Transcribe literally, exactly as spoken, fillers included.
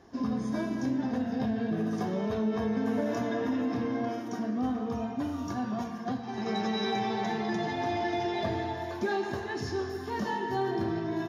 Gözyaşım kederden